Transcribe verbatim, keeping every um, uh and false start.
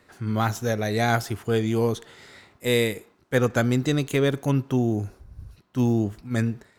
más de allá, si fue Dios. Eh, pero también tiene que ver con tu, tu, men,